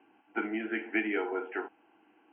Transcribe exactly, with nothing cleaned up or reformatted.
The music video was directed